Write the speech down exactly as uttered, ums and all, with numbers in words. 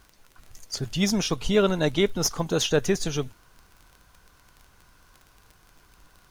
Zu diesem schockierenden Ergebnis kommt das Statistische